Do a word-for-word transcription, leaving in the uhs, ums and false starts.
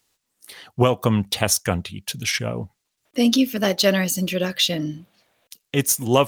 Welcome, Tess Gunty, to the show. Thank you for that generous introduction. It's love